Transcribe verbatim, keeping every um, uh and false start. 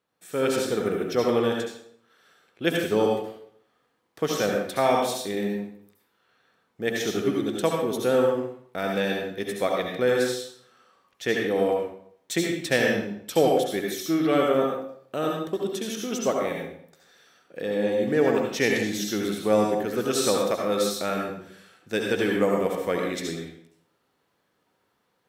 First, just got a bit of a joggle on it. Lift it up. Push them tabs in. Make sure the hook at the top goes down, and then it's back in place. Take your T ten Torx bit screwdriver and put the two screws back in. Uh, you may want to change these screws as well because they're just self-tappers and they, they do round off quite easily.